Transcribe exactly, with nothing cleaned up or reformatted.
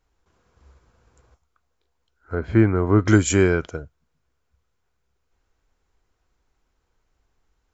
афина выключи это